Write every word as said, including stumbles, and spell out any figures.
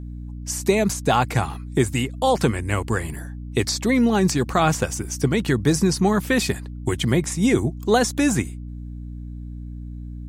Stamps dot com is the ultimate no-brainer. It streamlines your processes to make your business more efficient, which makes you less busy.